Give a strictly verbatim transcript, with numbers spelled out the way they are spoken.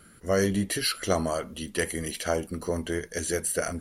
Weil die Tischklammer die Decke nicht halten konnte, ersetzte